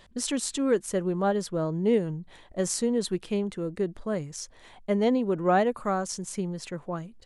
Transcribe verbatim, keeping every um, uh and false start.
Mister Stewart said we might as well noon as soon as we came to a good place, and then he would ride across and see Mister White.